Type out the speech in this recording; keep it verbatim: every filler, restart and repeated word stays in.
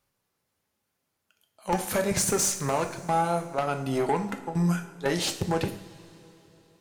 Auffälligstes Merkmal waren die rundum leicht modifizierten